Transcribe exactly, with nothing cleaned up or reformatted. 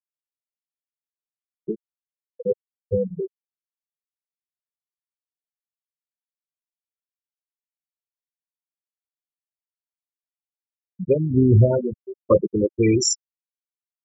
When we have a particular place,